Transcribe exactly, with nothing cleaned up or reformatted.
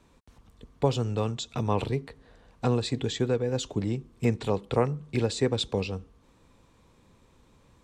Posen, doncs, amb el ric en la situació d'haver d'escollir entre el tron i la seva esposa.